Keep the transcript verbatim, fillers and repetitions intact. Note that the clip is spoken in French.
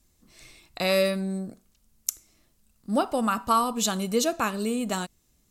Euh, moi, pour ma part, j'en ai déjà parlé dans